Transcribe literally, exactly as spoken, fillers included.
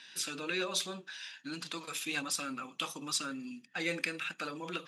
الصيدلية أصلا إن أنت تقف فيها مثلا أو تاخد مثلا أيا كان حتى لو مبلغ